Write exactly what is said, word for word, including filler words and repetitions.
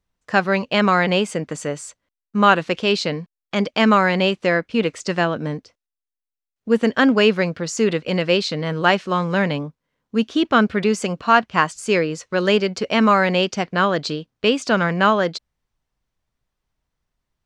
covering mRNA synthesis, modification, and mRNA therapeutics development. With an unwavering pursuit of innovation and lifelong learning, we keep on producing podcast series related to mRNA technology based on our knowledge